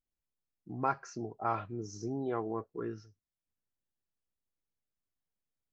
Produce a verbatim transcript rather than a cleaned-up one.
Máximo, armzinha, alguma coisa.